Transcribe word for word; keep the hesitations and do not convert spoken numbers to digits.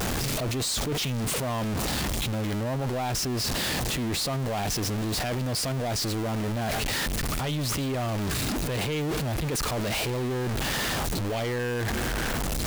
of just switching from, you know, your normal glasses to your sunglasses, and just having those sunglasses around your neck. I use the um, the Hay, I think it's called the Halyard wire